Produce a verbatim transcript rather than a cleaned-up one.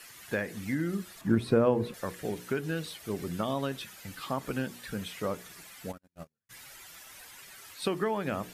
that you yourselves are full of goodness, filled with knowledge, and competent to instruct one another. So growing up,